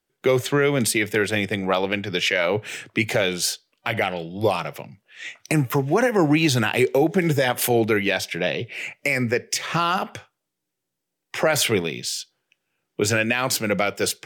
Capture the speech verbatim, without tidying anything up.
go through and see if there's anything relevant to the show, because I got a lot of them. And for whatever reason, I opened that folder yesterday, and the top press release was an announcement about this